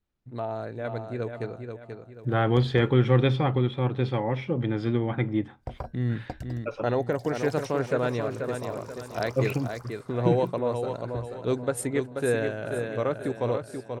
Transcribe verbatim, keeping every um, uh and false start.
مع لعبة جديدة وكده. لا بص، هي كل شهر تسعة، كل شهر تسعة وعشرة بينزلوا واحدة جديدة. امم انا ممكن اكون شريتها في شهر ثمانية ولا تسعة حاجة كده، اللي هو خلاص انا دوك بس جبت آه، جربتي وخلاص.